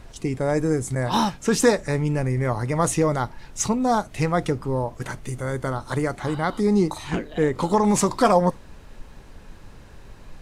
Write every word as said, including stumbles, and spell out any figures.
来ていただいてですね、そして、えー、みんなの夢を励ますような、そんなテーマ曲を歌っていただいたらありがたいなというふうに、えー、心の底から思って